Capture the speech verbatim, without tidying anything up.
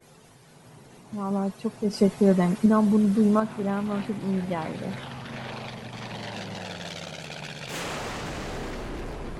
Vallahi çok teşekkür ederim. İnan bunu duymak bile bana çok iyi geldi.